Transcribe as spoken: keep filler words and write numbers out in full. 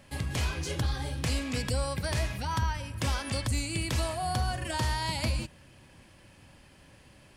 Dimmi dove vai quando ti vorrei.